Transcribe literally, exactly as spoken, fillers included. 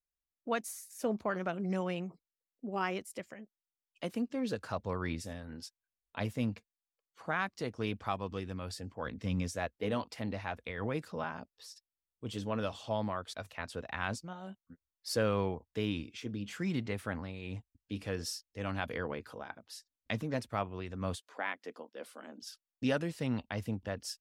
What's so important about knowing why it's different? I think there's a couple of reasons. I think practically, probably the most important thing is that they don't tend to have airway collapse, which is one of the hallmarks of cats with asthma. So they should be treated differently because they don't have airway collapse. I think that's probably the most practical difference. The other thing I think that's